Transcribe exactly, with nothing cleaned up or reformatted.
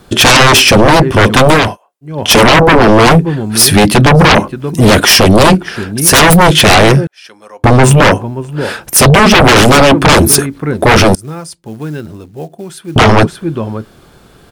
означає, що ми проти нього. Чи робимо ми в світі добро? Якщо ні, це означає, що ми робимо зло. Це дуже важливий принцип. Кожен з нас повинен глибоко усвідомити